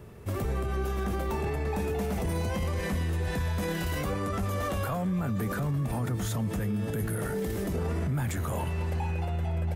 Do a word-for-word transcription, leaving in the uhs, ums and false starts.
Come and become part of something bigger, magical.